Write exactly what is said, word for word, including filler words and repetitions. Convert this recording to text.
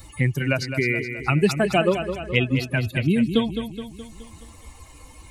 entre las que han destacado el distanciamiento